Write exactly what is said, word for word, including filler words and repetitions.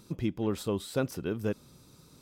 People are so sensitive that